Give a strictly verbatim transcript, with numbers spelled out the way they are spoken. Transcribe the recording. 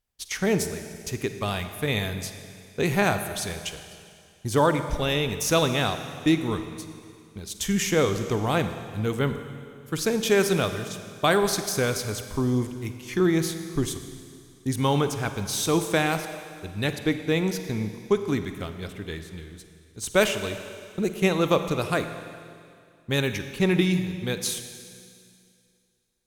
Let's translate the ticket-buying fans they have for Sanchez. He's already playing and selling out big rooms and has two shows at the Ryman in November. For Sanchez and others, viral success has proved a curious crucible. These moments happen so fast that next big things can quickly become yesterday's news, especially when they can't live up to the hype. Manager Kennedy admits